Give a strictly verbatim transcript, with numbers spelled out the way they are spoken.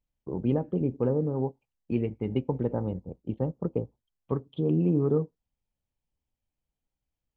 vi la película de nuevo y la entendí completamente. ¿Y sabes por qué? Porque el libro